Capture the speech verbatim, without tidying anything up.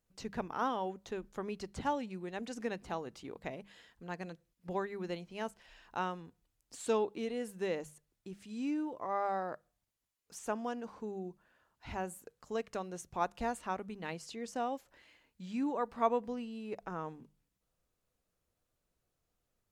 to come out, to for me to tell you, and I'm just going to tell it to you, okay? I'm not going to bore you with anything else. Um, so it is this. If you are someone who has clicked on this podcast, How to Be Nice to Yourself, you are probably um,